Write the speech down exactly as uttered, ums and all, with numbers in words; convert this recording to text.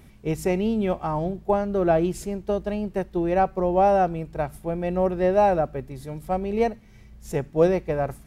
ese niño, aun cuando la I ciento treinta estuviera aprobada mientras fue menor de edad, la petición familiar, se puede quedar fuera.